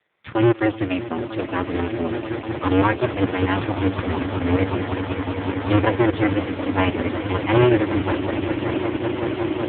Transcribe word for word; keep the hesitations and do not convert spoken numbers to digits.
twenty-first of April, two thousand four, on Market International Instrument on the River, investment services providers and any other complaints.